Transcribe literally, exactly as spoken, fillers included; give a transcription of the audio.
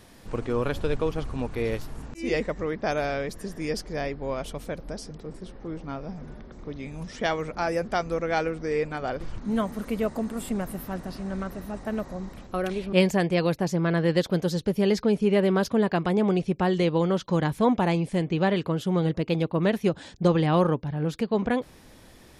Porque o resto de cousas como que... Si, sí, hai que aproveitar estes días que hai boas ofertas, entonces, pois nada, collín uns xavos adiantando regalos de Nadal. No, porque yo compro si me hace falta, si no me hace falta no compro. Ahora mismo... En Santiago esta semana de descuentos especiales coincide además con la campaña municipal de bonos Corazón para incentivar el consumo en el pequeño comercio, doble ahorro para los que compran